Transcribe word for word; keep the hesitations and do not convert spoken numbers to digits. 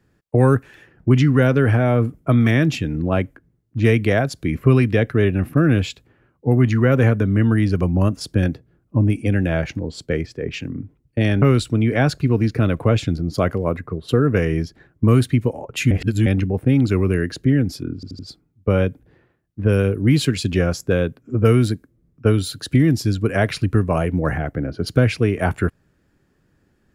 Or would you rather have a mansion like Jay Gatsby, fully decorated and furnished? Or would you rather have the memories of a month spent on the International Space Station? And host, when you ask people these kind of questions in psychological surveys, most people choose tangible things over their experiences. But the research suggests that those those experiences would actually provide more happiness, especially after